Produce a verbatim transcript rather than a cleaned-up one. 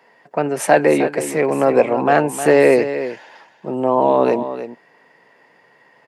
Cuando sale, yo qué sé, uno de romance, uno de